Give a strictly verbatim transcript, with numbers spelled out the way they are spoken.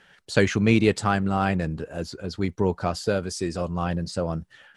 social media timeline, and as, as we broadcast services online and so on,